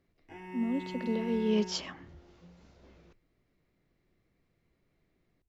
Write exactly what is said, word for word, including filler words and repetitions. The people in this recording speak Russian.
Мультик для Йети.